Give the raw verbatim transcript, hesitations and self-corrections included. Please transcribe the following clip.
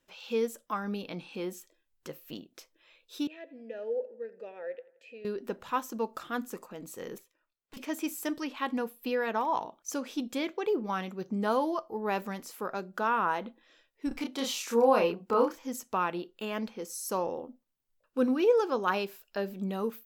his army and his defeat. He had no regard to the possible consequences because he simply had no fear at all. So he did what he wanted with no reverence for a God who could destroy both his body and his soul. When we live a life of no